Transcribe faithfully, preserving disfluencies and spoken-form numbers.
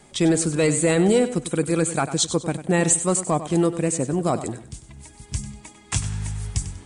čime su dve zemlje potvrdile strateško partnerstvo sklopljeno pre sedam godina.